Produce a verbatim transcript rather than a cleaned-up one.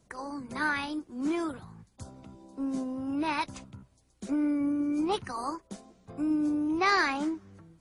nickel nine noodle. Net nickel nine